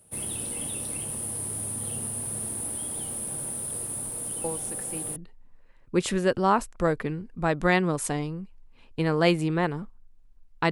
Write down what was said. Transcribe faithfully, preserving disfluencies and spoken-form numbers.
All succeeded, which was at last broken by Branwell saying, in a lazy manner,